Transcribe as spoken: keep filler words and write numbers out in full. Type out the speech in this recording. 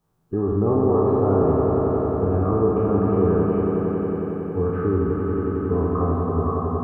There was no more exciting than an overturned carriage or a tree thrown across the lawn.